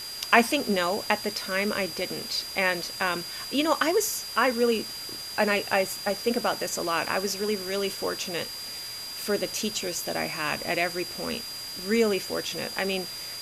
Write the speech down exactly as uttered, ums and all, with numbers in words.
I think no, at the time I didn't. And, um, you know, I was, I really, and I, I, I think about this a lot. I was really, really fortunate for the teachers that I had at every point. Really fortunate. I mean,